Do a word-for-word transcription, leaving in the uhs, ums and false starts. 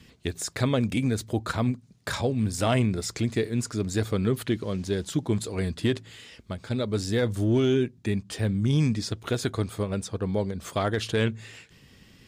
Jetzt kann man gegen das Programm kaum sein. Das klingt ja insgesamt sehr vernünftig und sehr zukunftsorientiert. Man kann aber sehr wohl den Termin dieser Pressekonferenz heute Morgen in Frage stellen.